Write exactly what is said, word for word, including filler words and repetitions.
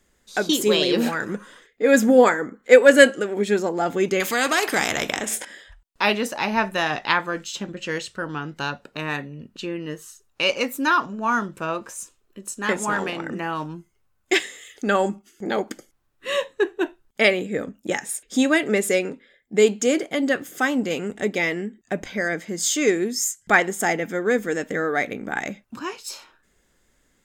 obscenely warm. It was warm. It was a, which was a lovely day for a bike ride, I guess. I just, I have the average temperatures per month up, and June is, it, it's not warm, folks. It's not it's warm not warm. in Nome. No, nope. Anywho, yes. He went missing. They did end up finding, again, a pair of his shoes by the side of a river that they were riding by. What?